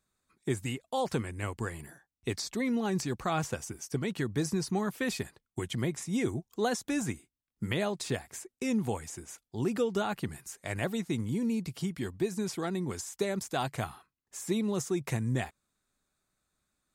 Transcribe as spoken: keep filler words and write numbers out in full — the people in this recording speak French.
is the ultimate no-brainer. It streamlines your processes to make your business more efficient, which makes you less busy. Mail checks, invoices, legal documents, and everything you need to keep your business running with Stamps dot com. Seamlessly connect.